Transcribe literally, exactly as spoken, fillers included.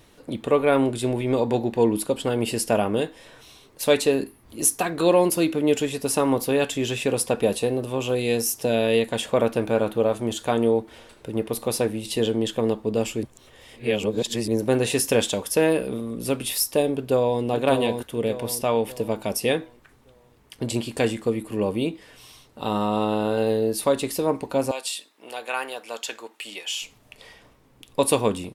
i program, gdzie mówimy o Bogu po ludzku, przynajmniej się staramy. Słuchajcie, jest tak gorąco i pewnie czujecie to samo co ja, czyli że się roztapiacie. Na dworze jest e, jakaś chora temperatura w mieszkaniu. Pewnie po skosach widzicie, że mieszkam na poddaszu, więc będę się streszczał. Chcę zrobić wstęp do nagrania, które powstało w te wakacje. Dzięki Kazikowi Królowi. A, słuchajcie, chcę wam pokazać nagrania Dlaczego pijesz. O co chodzi?